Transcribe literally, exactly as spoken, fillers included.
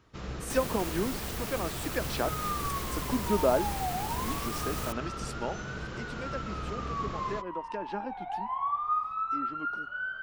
C'est encore mieux, tu peux faire un super chat, ça te coûte deux balles, oui je sais, c'est un investissement, et tu mets ta question, ton commentaire, et dans ce cas j'arrête tout, et je me compte.